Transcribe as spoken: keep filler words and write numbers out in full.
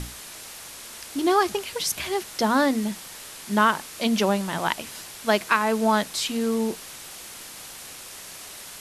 you know, I think I'm just kind of done not enjoying my life. Like, I want to